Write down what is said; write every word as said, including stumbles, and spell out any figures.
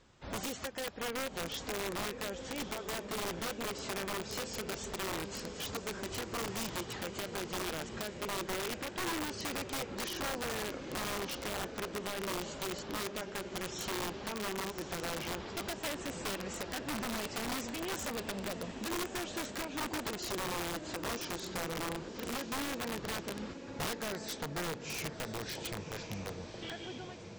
Здесь такая природа, что, мне кажется, и богатые, и бедные все равно все сюда стремятся, чтобы хотя бы увидеть, хотя бы один раз, как бы ни было. И потом у нас все-таки дешевое немножко пребывание здесь, не так, как в России, там намного дороже. Что касается сервиса, как вы думаете, он изменился в этом году? Да, мне кажется, с каждым годом все меняется в лучшую сторону. Я знаю виноградом. Мне кажется, что было чуть-чуть побольше, чем в прошлом году. Как вы думаете?